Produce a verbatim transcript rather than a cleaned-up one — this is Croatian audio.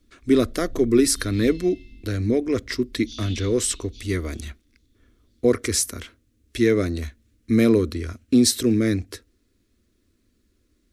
bila tako bliska nebu da je mogla čuti anđeosko pjevanje. Orkestar, pjevanje, melodija, instrument.